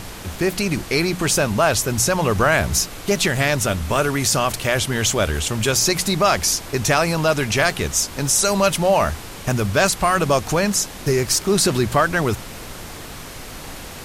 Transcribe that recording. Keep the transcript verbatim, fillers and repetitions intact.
fifty to eighty percent less than similar brands. Get your hands on buttery soft cashmere sweaters from just sixty bucks, Italian leather jackets, and so much more. And the best part about Quince, they exclusively partner with